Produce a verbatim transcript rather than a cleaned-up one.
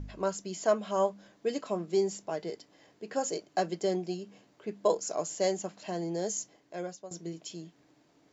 must be somehow really convinced by it, because it evidently cripples our sense of cleanliness and responsibility.